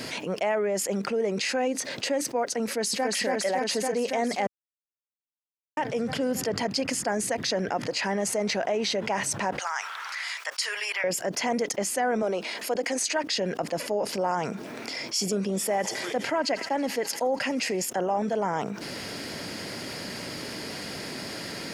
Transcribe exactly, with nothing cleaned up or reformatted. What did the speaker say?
in areas including trades, transport infrastructure, electricity, and that includes the Tajikistan section of the China Central Asia gas pipeline. The two leaders attended a ceremony for the construction of the fourth line. Xi Jinping said the project benefits all countries along the line.